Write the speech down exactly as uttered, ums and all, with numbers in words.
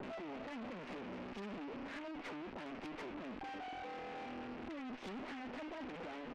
果断认罪，予以开除党籍处分。对其他参加人员，